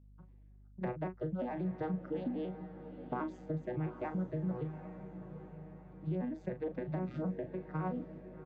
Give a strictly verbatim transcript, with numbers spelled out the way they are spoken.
Dar dacă noi alintăm câinii, pas să se mai teamă de noi. El se dă pe jos de pe cai